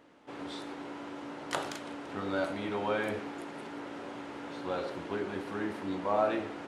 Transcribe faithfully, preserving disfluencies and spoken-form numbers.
Just turn that meat away so that's completely free from the body.